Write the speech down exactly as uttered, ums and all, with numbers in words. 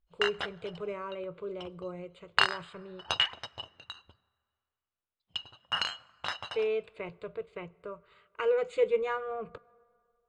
quiz in tempo reale, io poi leggo e certo lasciami. Perfetto, perfetto. Allora ci aggiorniamo